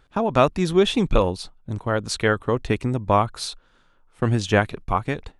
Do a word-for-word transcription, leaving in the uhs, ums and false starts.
"How about these wishing pills?" inquired the Scarecrow, taking the box from his jacket pocket.